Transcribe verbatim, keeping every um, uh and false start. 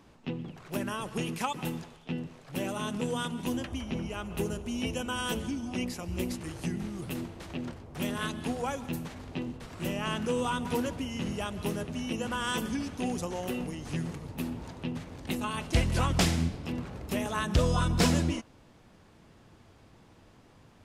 When I wake up, well, I know I'm gonna be, I'm gonna be the man who wakes up next to you. When I go out, yeah, I know I'm gonna be, I'm gonna be the man who goes along with you. If I get drunk, well, I know I'm gonna be